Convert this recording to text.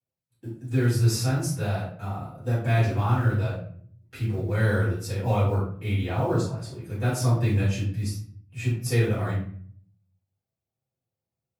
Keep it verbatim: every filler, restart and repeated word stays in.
There's this sense that, uh, that badge of honor that people wear that say, "Oh, I worked eighty hours last week." Like, that's something that should be s you should say to them, "Are you"